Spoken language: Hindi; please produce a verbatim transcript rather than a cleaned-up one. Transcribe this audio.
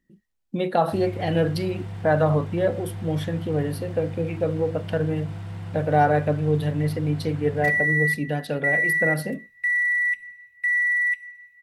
में काफी एक एनर्जी पैदा होती है उस मोशन की वजह से, क्यों- क्योंकि कभी वो पत्थर में टकरा रहा है, कभी वो झरने से नीचे गिर रहा है, कभी वो सीधा चल रहा है, इस तरह से